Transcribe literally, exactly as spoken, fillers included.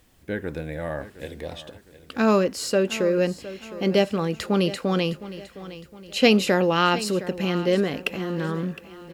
bigger than they are at Augusta. Oh, it's so true, and and definitely twenty twenty changed our lives with the pandemic, and um,